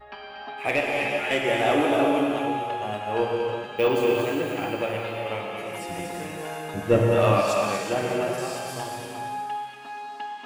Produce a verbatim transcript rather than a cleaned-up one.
حاجه عادي. انا اول اول انا هو اتجوز وخلف على بقى بالظبط. اه لا لا لا